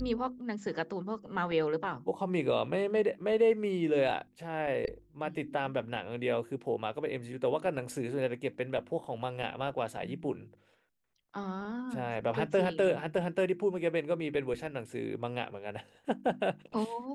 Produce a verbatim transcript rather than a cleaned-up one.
มีพวกหนังสือการ์ตูนพวกมาเวลหรือเปล่าพวกคอมิกเหรอไม่ไม่ได้ไม่ได้มีเลยอ่ะใช่มาติดตามแบบหนังอย่างเดียวคือโผล่มาก็เป็น เอ็ม ซี ยู แต่ว่ากับหนังสือส่วนใหญ่จะเก็บเป็นแบบพวกของมังงะมากกว่าสายญี่ปุ่นอ๋อใช่แบบฮันเตอร์ก็จริงฮันเตอร์ฮันเตอร์ฮันเตอร์ที่พูดเมื่อกี้เป็นก็มีเป็นเวอร์ชันหนังสือมังงะเหมือนกันนะโอ้